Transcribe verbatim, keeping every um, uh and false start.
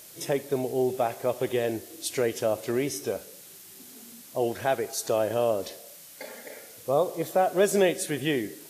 take them all back up again straight after Easter. Old habits die hard. Well, if that resonates with you,